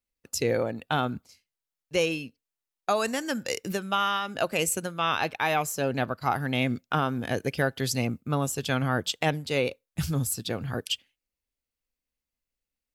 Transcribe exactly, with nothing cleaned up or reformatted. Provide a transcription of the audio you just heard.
too. And um, they, oh, and then the the mom. Okay, so the mom. I, I also never caught her name. Um, the character's name, Melissa Joan Hart, M J, Melissa Joan Hart.